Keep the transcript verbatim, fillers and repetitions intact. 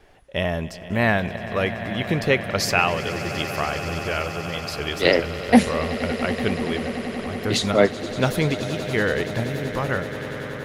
And man, like you can take a salad and be deep fried when you get out of the main cities. Yeah. Like, bro, I, I couldn't believe it. Like there's no, nothing to eat here. Not even butter.